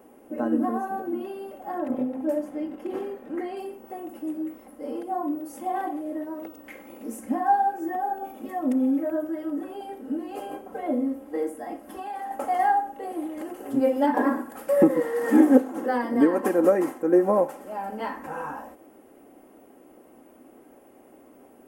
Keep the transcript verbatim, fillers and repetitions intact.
打点歌词。Yun na. Hindi mo tinuloy. Tuloy mo. Yan na.